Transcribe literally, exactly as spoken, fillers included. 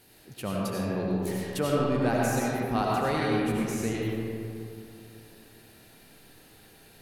John Turnbull. John will be back soon for part three, which we see